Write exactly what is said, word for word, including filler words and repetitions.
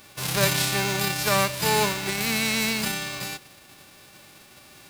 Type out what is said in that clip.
affections are for me.